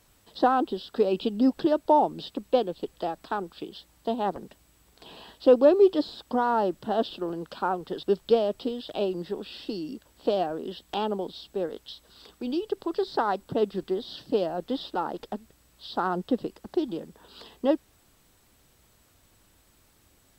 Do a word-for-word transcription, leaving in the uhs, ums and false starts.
Scientists created nuclear bombs to benefit their countries. They haven't. So when we describe personal encounters with deities, angels, she, fairies, animal spirits, we need to put aside prejudice, fear, dislike, and scientific opinion. No